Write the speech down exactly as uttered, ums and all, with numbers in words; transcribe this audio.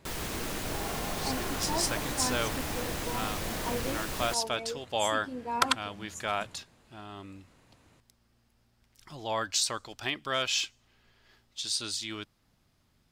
Just give us a second. So um, in our classified toolbar, uh, we've got um, a large circle paintbrush, just as you would